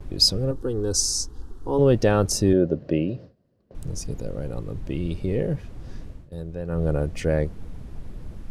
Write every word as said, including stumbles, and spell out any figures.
So I'm going to bring this all the way down to the B. Let's get that right on the B here. And then I'm going to drag